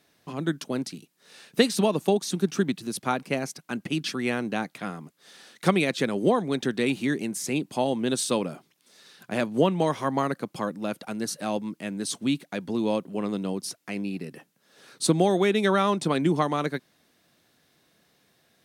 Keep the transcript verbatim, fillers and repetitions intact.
one hundred twenty. Thanks to all the folks who contribute to this podcast on patreon dot com. Coming at you on a warm winter day here in Saint Paul, Minnesota. I have one more harmonica part left on this album, and this week I blew out one of the notes I needed. Some more waiting around to my new harmonica